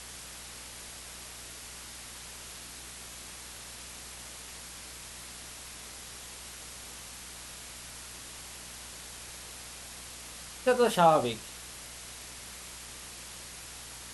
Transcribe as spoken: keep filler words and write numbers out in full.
এটা তো স্বাভাবিক।